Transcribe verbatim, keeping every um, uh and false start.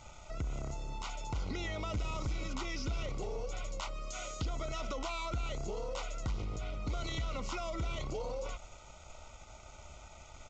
Me and my dogs in this bitch like, whoa. Jumping off the wall like, whoa. Money on the floor like, whoa.